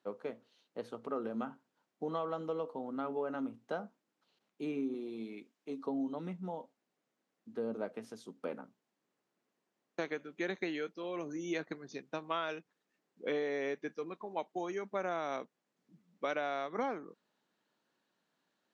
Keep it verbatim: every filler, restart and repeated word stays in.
Creo que esos problemas, uno hablándolo con una buena amistad y, y con uno mismo, de verdad que se superan. O sea, que tú quieres que yo todos los días que me sienta mal, eh, te tome como apoyo para, para hablarlo.